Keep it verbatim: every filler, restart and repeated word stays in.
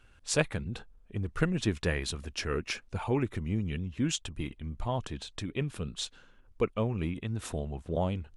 Second, in the primitive days of the Church, the Holy Communion used to be imparted to infants, but only in the form of wine.